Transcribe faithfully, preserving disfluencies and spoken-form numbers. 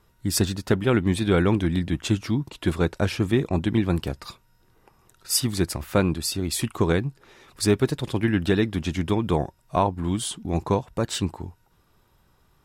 Il s'agit d'établir le musée de la langue de l'île de Jeju qui devrait être achevé en deux mille vingt-quatre. Si vous êtes un fan de séries sud-coréennes, vous avez peut-être entendu le dialecte de Jeju-do dans Our Blues ou encore Pachinko.